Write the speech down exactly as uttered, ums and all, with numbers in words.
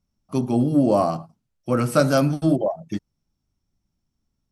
购购物啊，或者散散步啊。